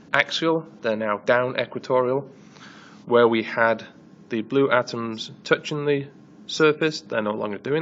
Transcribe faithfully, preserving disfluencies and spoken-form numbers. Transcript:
axial, they're now down equatorial. Where we had the blue atoms touching the surface, they're no longer doing